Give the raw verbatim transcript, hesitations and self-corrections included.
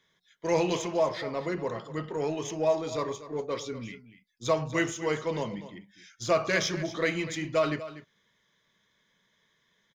Проголосувавши на виборах, ви проголосували за розпродаж землі, за вбивство економіки, за те, щоб українці й далі